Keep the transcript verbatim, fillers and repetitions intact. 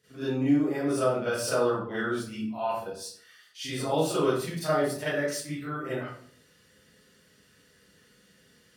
for the new Amazon bestseller, Where's the Office? She's also a two times TEDx speaker and